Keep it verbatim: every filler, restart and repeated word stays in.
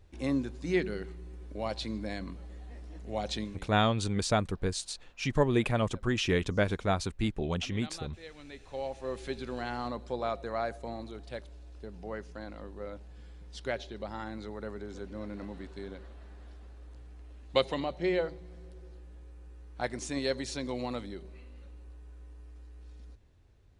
In the theater, watching them, watching clowns and misanthropists, she probably cannot appreciate a better class of people when she I mean, meets I'm not them. There when they call for a fidget around or pull out their iPhones or text their boyfriend or uh, scratch their behinds or whatever it is they're doing in the movie theater. But from up here, I can see every single one of you.